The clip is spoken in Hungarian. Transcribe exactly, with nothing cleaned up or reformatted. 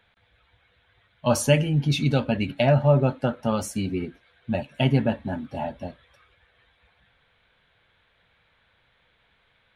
A szegény kis Ida pedig elhallgattatta a szívét, mert egyebet nem tehetett.